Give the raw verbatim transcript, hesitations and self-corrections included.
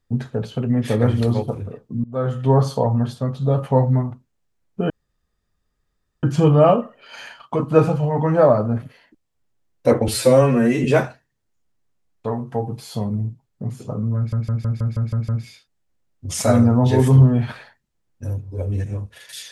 muito, quero experimentar Fica das muito duas, bom. das duas formas, tanto da forma tradicional quanto dessa forma congelada. Tá com sono aí já? Tô um pouco de sono, cansado, mas mas- mas- mas- mas- mas- ainda Sabe, não já vou foi. dormir. Não, não, não.